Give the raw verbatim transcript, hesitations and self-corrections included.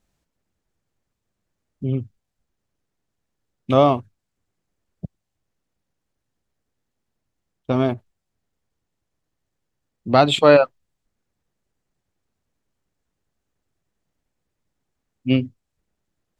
مم. اه. تمام. بعد شويه. مم.